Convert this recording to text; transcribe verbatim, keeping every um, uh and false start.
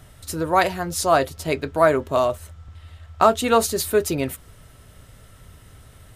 to the right hand side to take the bridle path. Archie lost his footing in